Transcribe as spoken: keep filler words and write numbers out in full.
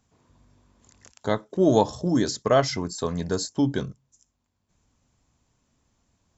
какого хуя спрашивается он недоступен